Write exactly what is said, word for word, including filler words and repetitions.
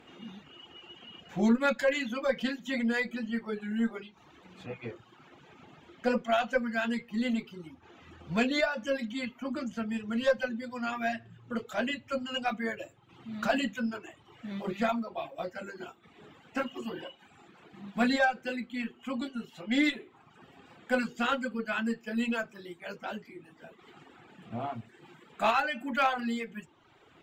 फूल में कड़ी सुबह खिलची कि नहीं खिलची कोई जरूरी को नहीं। सही है। कल प्रातः को जाने खिली नहीं खिली। मलियाचल की सुगंध समीर, मलियाचल भी को नाम है, पर खाली चंदन का पेड़ है, खाली चंदन है, और शाम का भाव चले जा तरपत हो जाता। मलियाचल की सुगंध समीर, कल सांझ को जाने चली ना चली, कल साल चीने चल। काले कुटार लिए फिर